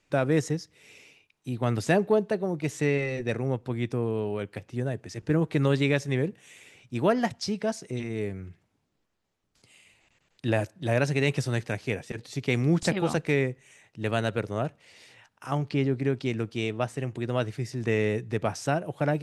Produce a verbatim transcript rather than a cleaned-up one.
veces. Y cuando se dan cuenta como que se derrumba un poquito el castillo de naipes. Esperemos que no llegue a ese nivel. Igual las chicas, eh, la, la gracia que tienen es que son extranjeras, ¿cierto? Así que hay muchas Sí, cosas po. que le van a perdonar. Aunque yo creo que lo que va a ser un poquito más difícil de, de pasar, ojalá